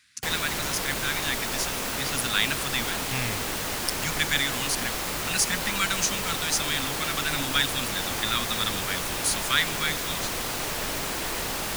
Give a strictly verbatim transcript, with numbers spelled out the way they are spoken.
इसके अलावा आजकल स्क्रिप्ट આવી જાય કે this is this is the lineup for the event. You prepare your own script. અને સ્ક્રિપ્ટિંગ માટે હું શું કરતો એ સમયે લોકોને બધાને મોબાઈલ ફોન્સ લેતો કે લાવો તમારા મોબાઈલ ફોન્સ. સો ફાઈવ મોબાઈલ ફોન્સ